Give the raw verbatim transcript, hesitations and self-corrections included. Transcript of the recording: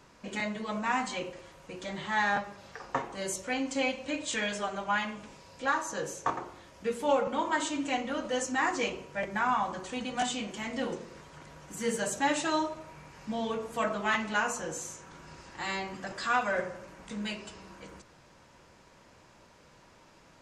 We can do a magic. We can have these printed pictures on the wine glasses. Before, no machine can do this magic, but now the three D machine can do. This is a special mode for the wine glasses and the cover to make